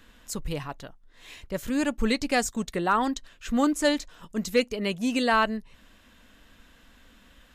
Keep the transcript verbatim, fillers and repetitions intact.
zu P. hatte. Der frühere Politiker ist gut gelaunt, schmunzelt und wirkt energiegeladen.